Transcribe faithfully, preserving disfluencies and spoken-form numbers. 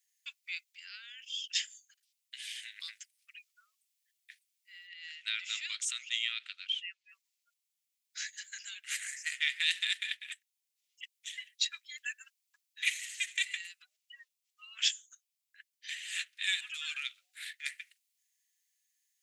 Çok büyük bir yer. Mantık kuruyor. Ee, Nereden düşüyor baksan musun? dünya kadar. Nereden baksan. Çok iyi dedin. Ee, bence doğru. Evet doğru.